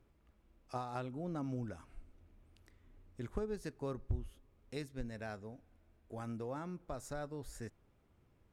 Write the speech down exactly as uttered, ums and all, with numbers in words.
a alguna mula. El jueves de Corpus es venerado cuando han pasado